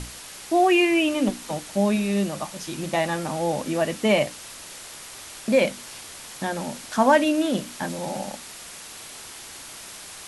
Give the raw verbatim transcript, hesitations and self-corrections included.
こういう犬のこういうのが欲しいみたいなのを言われて、で、あの、代わりに、あの、